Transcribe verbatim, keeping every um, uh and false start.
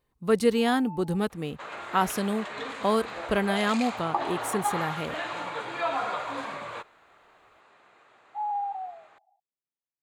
وجریان بدھ مت میں آسنوں اور پرانایموں کا ایک سلسلہ ہے۔